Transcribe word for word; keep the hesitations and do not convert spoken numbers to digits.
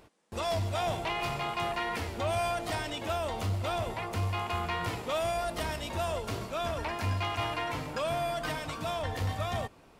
Go, go. Go, Johnny, go, go. Go, Johnny, go, go. Go, Johnny, go, go.